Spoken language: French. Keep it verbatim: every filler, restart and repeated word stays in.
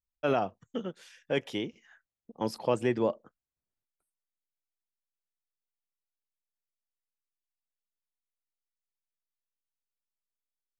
Voilà. Ok. On se croise les doigts.